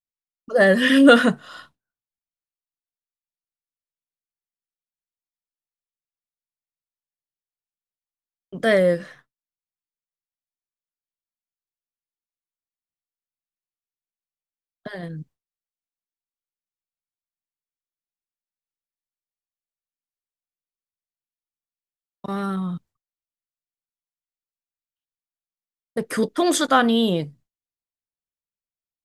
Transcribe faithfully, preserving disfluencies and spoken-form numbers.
네. 네. 네. 와. 근데 교통수단이